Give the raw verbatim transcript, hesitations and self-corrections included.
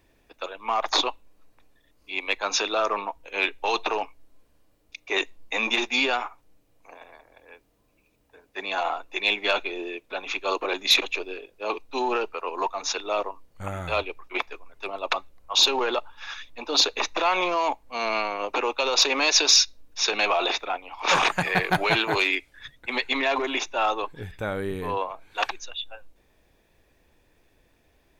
estar en marzo, y me cancelaron el otro que en diez días eh, tenía, tenía el viaje planificado para el dieciocho de, de octubre, pero lo cancelaron ah. en Italia, porque viste, con el tema de la pandemia no se vuela. Entonces extraño, uh, pero cada seis meses se me va el extraño, porque vuelvo y, y, me, y me hago el listado. Está bien. O, la pizza ya